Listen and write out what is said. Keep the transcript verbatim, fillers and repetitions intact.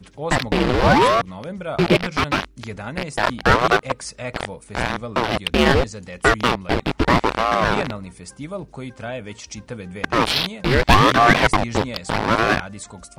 osmog do dvadesetog novembra održan jedanaesti Ex Equo festival radio drame za decu i omladinu. Bijenalni festival koji traje već čitave dve decenije, najprestižnija je skupina radijskog stvaranja